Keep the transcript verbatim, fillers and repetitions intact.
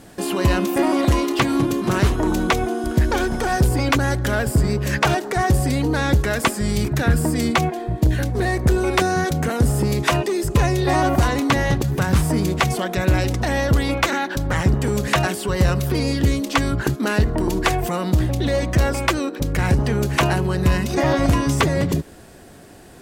This way I'm feeling you, my boo. Akasi, makasi, akasi, makasi, kasi. Make you not kasi. This kind love I never see. Swagger like Erica Badu. I swear I'm feeling you, my boo. From Lagos to Kadu, I wanna hear you say